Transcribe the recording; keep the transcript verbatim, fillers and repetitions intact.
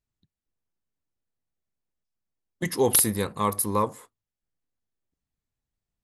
üç obsidyen artı lav.